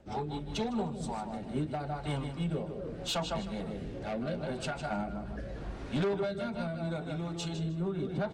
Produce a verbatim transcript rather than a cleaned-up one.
ဘုန်းကြီးကျိုးလွန်စွာနဲ့ဒေတာတင်ပြီးတော့ရှောက်ရှောက်နေတယ်ဒါလည်းပဲချမ်းသာမှာဒီလိုပဲချမ်းသာပြီးတော့ဒီလိုအခြေအနေမျိုးတွေထပ်